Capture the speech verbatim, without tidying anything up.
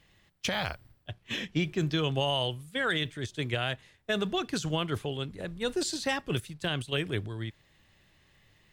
chat. He can do them all. Very interesting guy. And the book is wonderful. And, you know, this has happened a few times lately where we